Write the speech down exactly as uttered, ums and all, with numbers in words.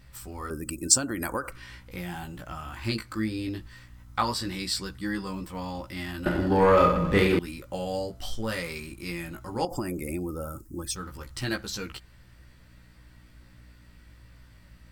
for the Geek and Sundry Network, and uh, Hank Green, Allison Hayslip, Yuri Lowenthal, and Laura Bailey all play in a role-playing game with a like sort of like ten episode